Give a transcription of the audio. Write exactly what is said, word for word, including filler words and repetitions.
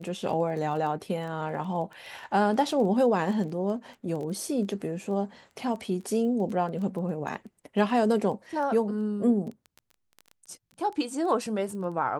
就是偶尔聊聊天啊，然后，呃，但是我们会玩很多游戏，就比如说跳皮筋，我不知道你会不会玩。然后还有那种用，跳嗯嗯，跳皮筋我是没怎么玩